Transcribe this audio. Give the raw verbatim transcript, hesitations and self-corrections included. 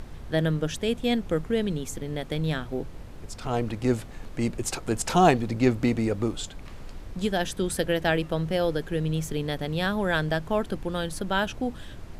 dhe në mbështetjen për kryeministrin Netanyahu. It's time to give it's it's time to give Bibi a boost. Gjithashtu sekretari Pompeo dhe kryeministri Netanyahu ranë dakord të punojnë së bashku